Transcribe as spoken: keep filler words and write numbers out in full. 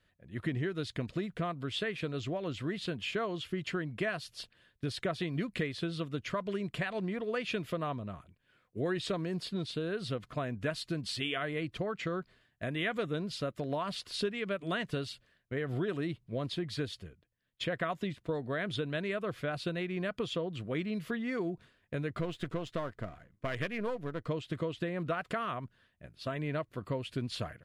And you can hear this complete conversation as well as recent shows featuring guests discussing new cases of the troubling cattle mutilation phenomenon, worrisome instances of clandestine C I A torture, and the evidence that the lost city of Atlantis may have really once existed. Check out these programs and many other fascinating episodes waiting for you in the Coast to Coast archive by heading over to coast to coast a m dot com and signing up for Coast Insider.